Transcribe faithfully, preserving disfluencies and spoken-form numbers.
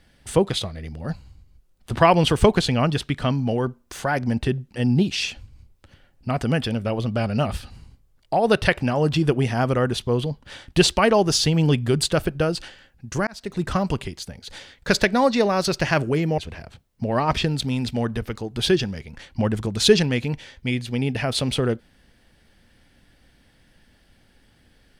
focused on anymore, the problems we're focusing on just become more fragmented and niche. Not to mention, if that wasn't bad enough, all the technology that we have at our disposal, despite all the seemingly good stuff it does, drastically complicates things. Because technology allows us to have way more would have. More options means more difficult decision-making. More difficult decision-making means we need to have some sort of